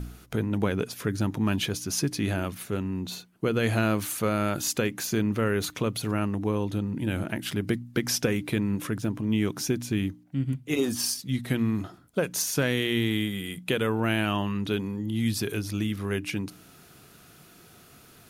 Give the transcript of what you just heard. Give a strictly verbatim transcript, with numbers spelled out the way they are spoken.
in the way that, for example, Manchester City have, and where they have uh, stakes in various clubs around the world, and you know, actually a big big stake in, for example, New York City, mm-hmm. is you can, let's say, get around and use it as leverage and